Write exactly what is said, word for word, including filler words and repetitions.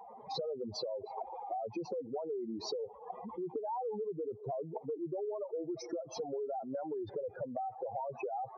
center themselves, uh, just like one eighty. So you can add a little bit of tug, but you don't want to overstretch them where that memory is going to come back to haunt you after.